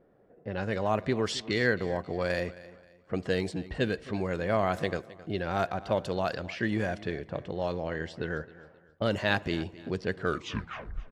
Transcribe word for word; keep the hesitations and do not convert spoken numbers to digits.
And I think a lot of people are scared to walk away from things and pivot from where they are. I think, you know, I, I talk to a lot, I'm sure you have too, I talk to a lot of lawyers that are unhappy with their current